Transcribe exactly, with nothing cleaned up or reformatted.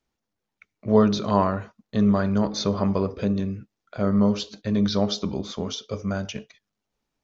Words are, in my not-so-humble opinion, our most inexhaustible source of magic.